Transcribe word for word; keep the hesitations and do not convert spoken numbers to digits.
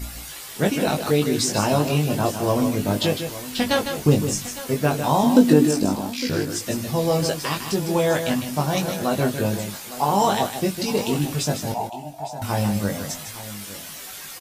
Ready to upgrade your style game without blowing your budget? Check out Quince. They've got all the good stuff, shirts and polos, activewear, and fine leather goods, all at fifty to eighty percent high-end brands.